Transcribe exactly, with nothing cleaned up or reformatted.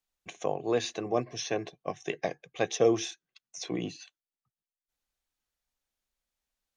for less than one percent of the plateau's trees.